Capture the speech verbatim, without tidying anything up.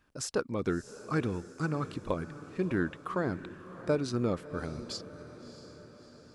A stepmother, idle, unoccupied, hindered, cramped. That is enough, perhaps.